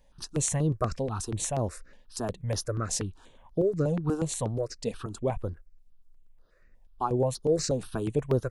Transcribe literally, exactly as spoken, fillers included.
the same battle as himself, said Mister Massey, although with a somewhat different weapon. I was also favoured with a